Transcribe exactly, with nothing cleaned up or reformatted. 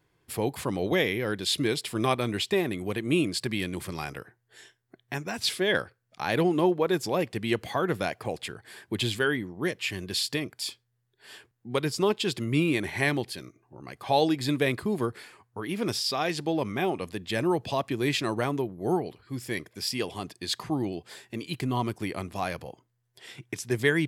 Folk from away are dismissed for not understanding what it means to be a Newfoundlander. And that's fair. I don't know what it's like to be a part of that culture, which is very rich and distinct. But it's not just me in Hamilton, or my colleagues in Vancouver, or even a sizable amount of the general population around the world who think the seal hunt is cruel and economically unviable. It's the very